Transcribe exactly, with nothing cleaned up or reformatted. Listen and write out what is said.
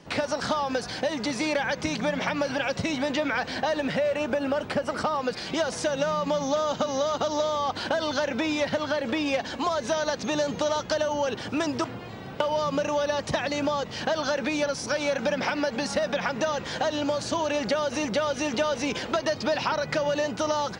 المركز الخامس الجزيرة عتيق بن محمد بن عتيج بن جمعة المهيري بالمركز الخامس. يا سلام الله الله الله. الغربية الغربية ما زالت بالانطلاق الأول من دون أوامر ولا تعليمات. الغربية الصغير بن محمد بن سيف بن حمدان المنصوري الجازي الجازي الجازي بدت بالحركة والانطلاق.